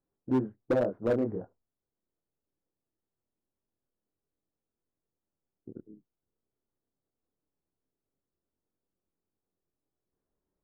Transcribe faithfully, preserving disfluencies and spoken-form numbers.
gül, beyaz, vanilya.